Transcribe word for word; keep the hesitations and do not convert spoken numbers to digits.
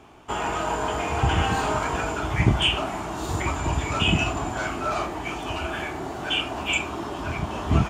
אם אתם רוצים להשאיר את המקיים דעה, אני אחזור אליכם. יש עוד משהו. אני כבר זמן